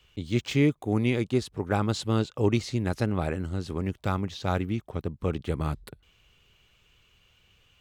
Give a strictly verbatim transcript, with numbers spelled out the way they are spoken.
یہِ چھِ کُنہِ أکِس پروگرامَس منٛز اوڈیسی نژن والٮ۪ن ہٕنٛز وُنیُک تامٕچ ساروِی کھۄتہٕ بٔڑ جماعت۔